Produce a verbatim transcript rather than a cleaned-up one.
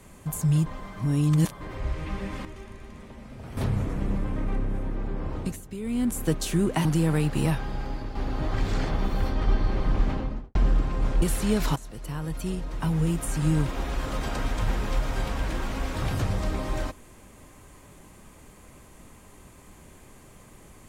Meet Experience the true Saudi Arabia. A sea of hospitality awaits you.